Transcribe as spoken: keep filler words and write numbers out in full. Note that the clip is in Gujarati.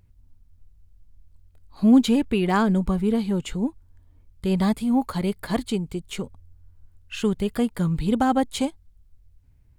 હું જે પીડા અનુભવી રહ્યો છું તેનાથી હું ખરેખર ચિંતિત છું. શું તે કંઈ ગંભીર બાબત છે?